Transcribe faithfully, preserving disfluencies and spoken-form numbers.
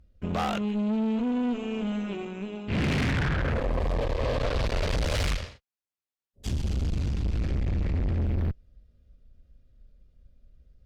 बाद।